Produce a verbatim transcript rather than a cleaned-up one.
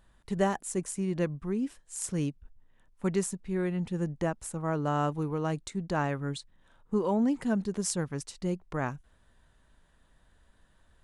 To that succeeded a brief sleep, for disappearing into the depths of our love, we were like two divers who only come to the surface to take breath.